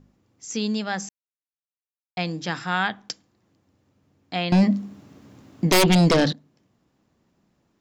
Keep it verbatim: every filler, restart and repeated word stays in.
Srinivas and Jahat and Devinder.